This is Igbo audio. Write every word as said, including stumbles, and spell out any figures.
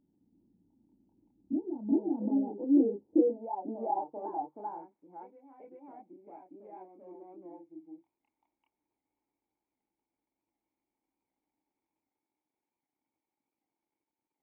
Nna gbara onye nke iri atọ na klaasị ha ebe ha dịkwa iri atọ n'ọnụọgụgụ.